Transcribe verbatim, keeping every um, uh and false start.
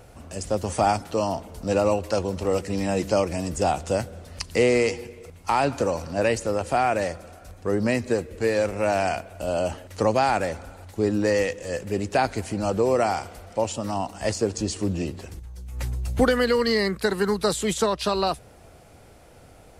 È stato fatto nella lotta contro la criminalità organizzata e altro ne resta da fare probabilmente per eh, trovare quelle eh, verità che fino ad ora possono esserci sfuggite. Pure Meloni è intervenuta sui social.